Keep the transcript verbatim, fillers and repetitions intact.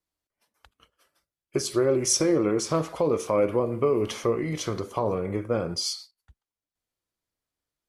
Israeli sailors have qualified one boat for each of the following events.